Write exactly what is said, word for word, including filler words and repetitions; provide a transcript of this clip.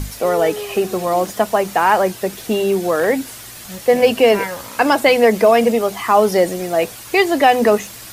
or like hate the world, stuff like that, like the key words, okay. then they could, I'm not saying they're going to people's houses and be like, here's a gun, go sh-